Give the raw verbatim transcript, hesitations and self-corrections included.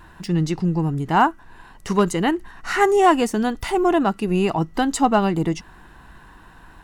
주는지 궁금합니다. 두 번째는 한의학에서는 탈모를 막기 위해 어떤 처방을 내려주